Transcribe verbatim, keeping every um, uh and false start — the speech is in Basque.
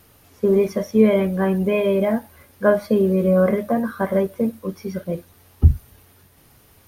Zibilizazioaren gainbehera gauzei bere horretan jarraitzen utziz gero.